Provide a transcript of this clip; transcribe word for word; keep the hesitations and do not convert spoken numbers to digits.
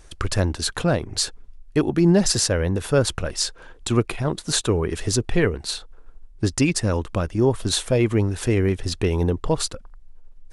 Pretender's claims, it will be necessary in the first place to recount the story of his appearance, as detailed by the authors favouring the theory of his being an impostor.